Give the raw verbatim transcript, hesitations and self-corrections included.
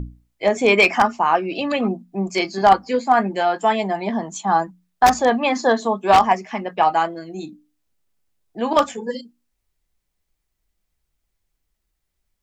而且也得看法语，因为你你得知道，就算你的专业能力很强，但是面试的时候主要还是看你的表达能力。如果除非